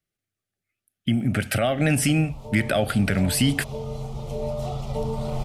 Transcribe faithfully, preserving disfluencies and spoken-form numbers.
Im übertragenen Sinn wird auch in der Musik